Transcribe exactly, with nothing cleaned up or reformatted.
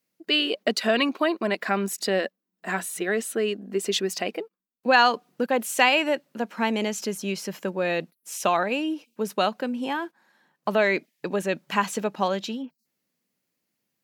be a turning point when it comes to how seriously this issue is taken? Well, look, I'd say that the Prime Minister's use of the word sorry was welcome here, although it was a passive apology.